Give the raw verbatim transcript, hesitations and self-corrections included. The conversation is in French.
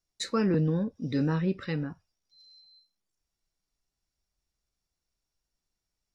Soit le nom de Marie Prémat.